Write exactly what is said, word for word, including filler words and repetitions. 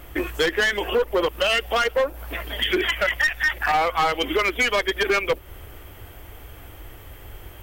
They came equipped with a bagpiper. I, I was going to see if I could get him to